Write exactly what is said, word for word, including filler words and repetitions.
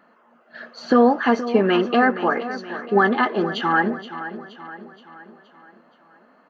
Seoul has two main airports, one at Incheon